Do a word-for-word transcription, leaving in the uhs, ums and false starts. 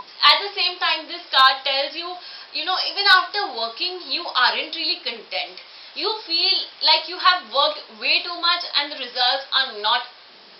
At the same time, this card tells you, you know, even after working, you aren't really content. You feel like you have worked way too much and the results are not